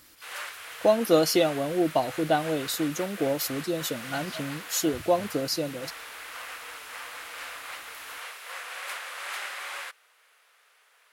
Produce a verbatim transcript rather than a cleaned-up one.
光泽县文物保护单位是中国福建省南平市光泽县的